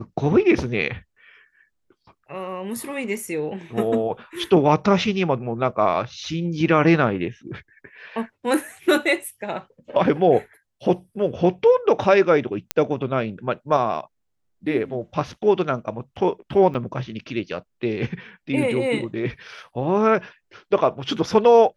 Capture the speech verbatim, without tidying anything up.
ごいですね。ああ、面白いですよ。もう、ちょっと私にももうなんか信じられないです。あ、本当ですか。あれもう、ほ、もうほとんど海外とか行ったことないんで、ま、まあ、で、もうパスポートなんかもと、とうの昔に切れちゃってっていう状況ええで、あれ、だからもうちょっとその